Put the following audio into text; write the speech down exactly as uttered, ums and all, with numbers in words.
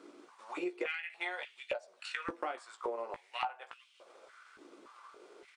we've got it here, and we've got some killer prices going on a lot of different